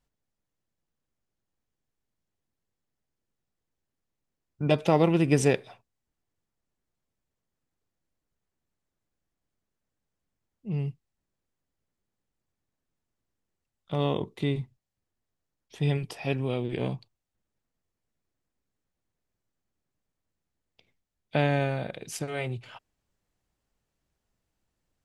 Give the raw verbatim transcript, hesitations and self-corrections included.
ده بتاع ضربة الجزاء. مم. اه اوكي. فهمت، حلو اوي اه. آه، ثواني.